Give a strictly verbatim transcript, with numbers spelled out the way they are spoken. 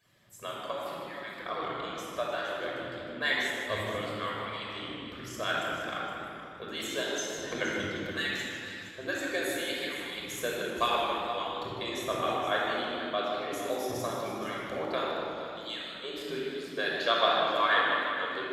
It's not coffee during our East Tadash next, of course, normally the precise how the distance everything to the next. And as you can see here, we set the power on to install I D E, but here is also something very important. You need to use the Java environment.